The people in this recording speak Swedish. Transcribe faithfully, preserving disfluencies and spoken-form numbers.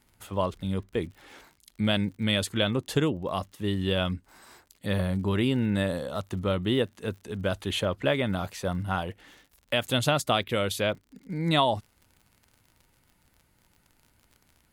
förvaltning är uppbyggd. Men, men jag skulle ändå tro att vi eh, går in, eh, att det bör bli ett, ett bättre köpläge än aktien här. Efter en sån här stark rörelse, ja,